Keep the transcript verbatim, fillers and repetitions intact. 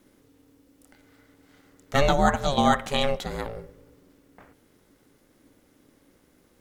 Then the word of the Lord came to him.